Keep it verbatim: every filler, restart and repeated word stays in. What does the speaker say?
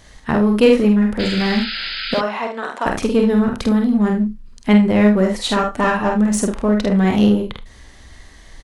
I will give thee my prisoner, though I had not thought to give him up to anyone, and therewith shalt thou have my support and my aid.